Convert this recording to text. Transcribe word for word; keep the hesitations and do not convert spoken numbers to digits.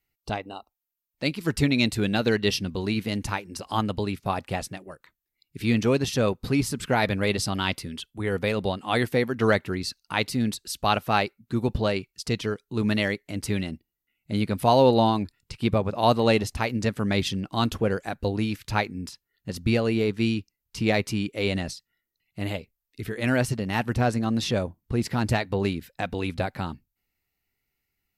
tighten up. Thank you for tuning in to another edition of Believe in Titans on the Believe Podcast Network. If you enjoy the show, please subscribe and rate us on iTunes. We are available on all your favorite directories, iTunes, Spotify, Google Play, Stitcher, Luminary, and TuneIn. And you can follow along to keep up with all the latest Titans information on Twitter at Believe Titans. That's B L E A V T I T A N S. And hey, if you're interested in advertising on the show, please contact Believe at Believe dot com.